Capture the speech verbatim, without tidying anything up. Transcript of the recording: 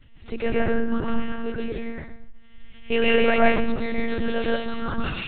Together, one year.